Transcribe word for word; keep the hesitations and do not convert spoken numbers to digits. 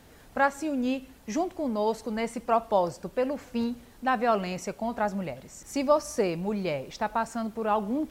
para se unir junto conosco nesse propósito pelo fim da violência contra as mulheres. Se você, mulher, está passando por algum